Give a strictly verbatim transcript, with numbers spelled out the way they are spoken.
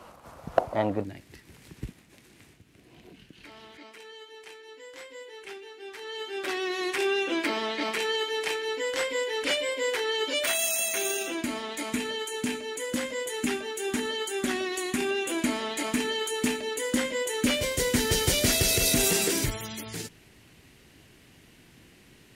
and good night.